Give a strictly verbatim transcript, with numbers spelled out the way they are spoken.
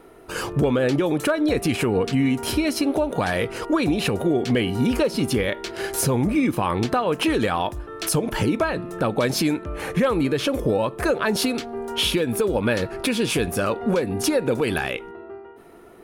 我们用专业技术与贴心关怀为你守护每一个细节，从预防到治疗，从陪伴到关心，让你的生活更安心。选择我们，就是选择稳健的未来。